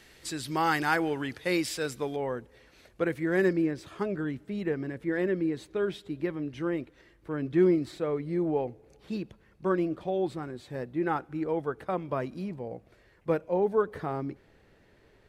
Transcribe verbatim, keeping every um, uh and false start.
is mine, I will repay, says the Lord. But if your enemy is hungry, feed him. And if your enemy is thirsty, give him drink. For in doing so, you will heap burning coals on his head. Do not be overcome by evil, but overcome